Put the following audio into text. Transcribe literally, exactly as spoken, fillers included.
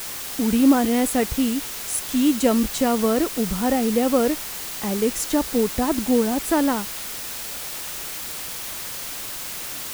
उडी मारण्यासाठी स्की जंपच्या वर उभा राहिल्यावर ॲलेक्सच्या पोटात गोळाच आला.